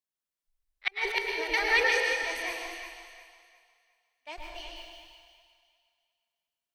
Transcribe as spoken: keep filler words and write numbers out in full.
あなたには我慢してください。だって